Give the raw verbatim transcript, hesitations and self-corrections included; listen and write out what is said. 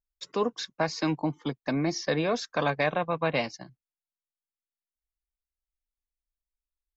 Els turcs va ser un conflicte més seriós que la guerra bavaresa.